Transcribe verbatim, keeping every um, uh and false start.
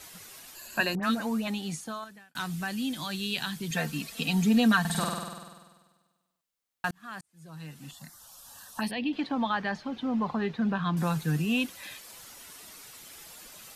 بله، نام او یعنی عیسی در اولین آیه عهد جدید که انجیل متی هست ظاهر میشه. پس اگه کتاب مقدس هاتون رو با خودتون به همراه دارید،